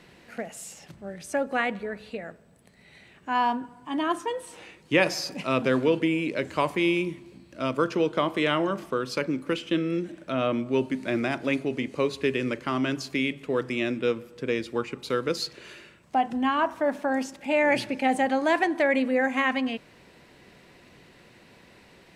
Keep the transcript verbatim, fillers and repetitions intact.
Chris, we're so glad you're here. Um, announcements? Yes, uh, there will be a coffee, uh, virtual coffee hour for Second Christian, um, will be, and that link will be posted in the comments feed toward the end of today's worship service. But not for First Parish, because at eleven thirty we are having a